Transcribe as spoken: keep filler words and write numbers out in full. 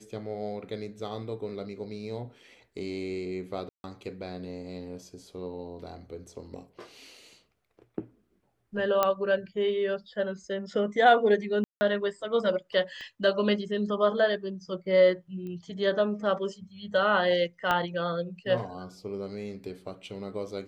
stiamo organizzando con l'amico mio e vada anche bene allo stesso tempo, insomma. Me lo auguro anche io, cioè nel senso ti auguro di continuare questa cosa perché da come ti sento parlare penso che mh, ti dia tanta positività e carica anche. No, assolutamente, faccio una cosa